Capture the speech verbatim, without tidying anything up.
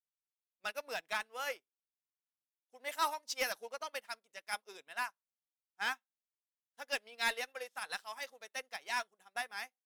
มันก็เหมือนกันเว้ยคุณไม่เข้าห้องเชียร์แต่คุณก็ต้องไปทำกิจกรรมอื่นไหมล่ะฮะถ้าเกิดมีงานเลี้ยงบริษัทแล้วเขาให้คุณไปเต้นไก่ย่างคุณทำได้ไหม